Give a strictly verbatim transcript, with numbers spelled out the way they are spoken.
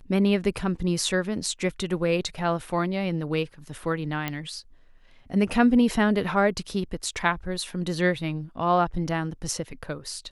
Many of the company's servants drifted away to California in the wake of the forty-niners, and the company found it hard to keep its trappers from deserting all up and down the Pacific coast.